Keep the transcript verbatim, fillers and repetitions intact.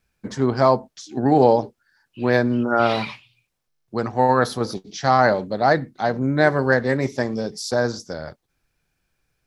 who helped rule when uh, when Horus was a child, but I I've never read anything that says that.